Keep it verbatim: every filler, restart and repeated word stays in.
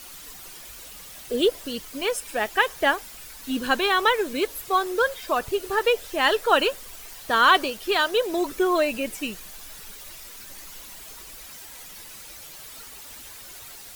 এই ফিটনেস ট্র্যাকারটা কিভাবে আমার হৃদস্পন্দন সঠিকভাবে খেয়াল করে তা দেখে আমি মুগ্ধ হয়ে গেছি।